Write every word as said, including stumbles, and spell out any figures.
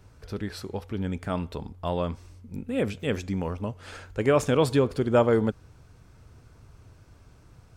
ktorí sú ovplyvnení Kantom, ale nie, nie vždy možno. Tak je vlastne rozdiel, ktorý dávajú